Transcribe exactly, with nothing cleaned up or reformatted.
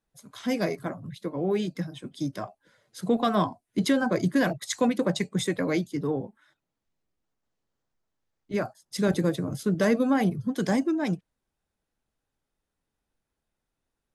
その海外からの人が多いって話を聞いた。そこかな。一応なんか行くなら口コミとかチェックしといた方がいいけど、いや、違う違う違う。それだいぶ前に、本当だいぶ前に